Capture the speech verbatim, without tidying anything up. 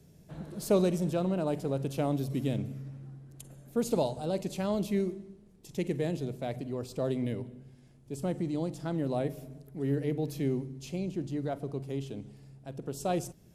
So, ladies and gentlemen, I'd like to let the challenges begin. First of all, I'd like to challenge you to take advantage of the fact that you are starting new. This might be the only time in your life where you're able to change your geographic location at the precise